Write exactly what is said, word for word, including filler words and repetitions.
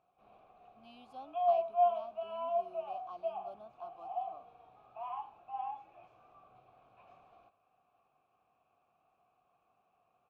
নিৰ্জন ঠাইটুকুৰা দুয়ো দুয়োৰে আলিংগনত আবদ্ধ।